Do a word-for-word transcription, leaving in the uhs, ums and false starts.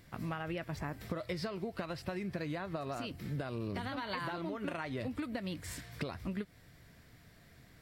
me l'havia passat. Però és algú que ha d'estar dintre ja de la, sí. del, del món ratlla. Un club d'amics. Clar. Un club